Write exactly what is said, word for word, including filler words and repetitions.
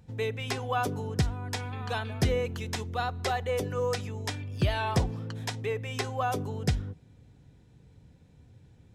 Baby, you are good. Come take you to Papa, they know you. Yeah, baby, you are good.